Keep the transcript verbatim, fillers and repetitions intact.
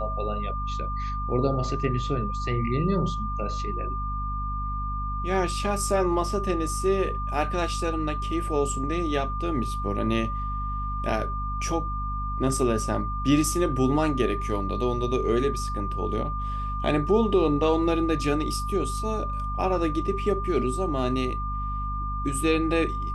falan yapmışlar. Orada masa tenisi oynuyor. Sen ilgileniyor musun bu tarz şeylerle? Ya şahsen masa tenisi arkadaşlarımla keyif olsun diye yaptığım bir spor. Hani ya çok, nasıl desem, birisini bulman gerekiyor onda da. Onda da öyle bir sıkıntı oluyor. Hani bulduğunda onların da canı istiyorsa arada gidip yapıyoruz ama hani üzerinde